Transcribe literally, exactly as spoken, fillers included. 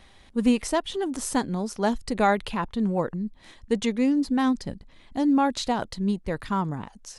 With the exception of the sentinels left to guard Captain Wharton, the dragoons mounted and marched out to meet their comrades.